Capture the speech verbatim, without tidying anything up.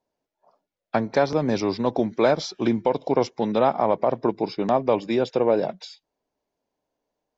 En cas de mesos no complerts, l'import correspondrà a la part proporcional dels dies treballats.